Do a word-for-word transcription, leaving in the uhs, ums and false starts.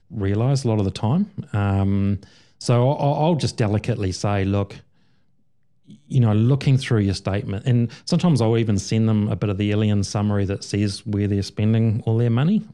realise a lot of the time. Um, so I'll, I'll just delicately say, look, you know, looking through your statement, and sometimes I'll even send them a bit of the Illion summary that says where they're spending all their money.